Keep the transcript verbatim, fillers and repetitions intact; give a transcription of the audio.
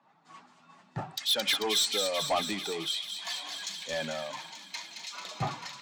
Central Coast uh, Banditos, and uh,